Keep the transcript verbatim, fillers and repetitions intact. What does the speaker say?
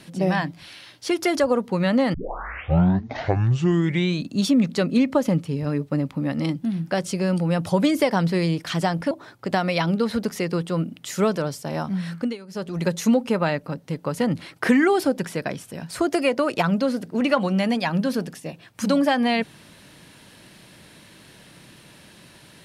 하지만 네. 실질적으로 보면은 감소율이 이십육 점 일 퍼센트예요. 이번에 보면은. 음. 그러니까 지금 보면 법인세 감소율이 가장 크고 그다음에 양도소득세도 좀 줄어들었어요. 음. 근데 여기서 우리가 주목해봐야 될 것은 근로소득세가 있어요. 소득에도 양도소득 우리가 못 내는 양도소득세 부동산을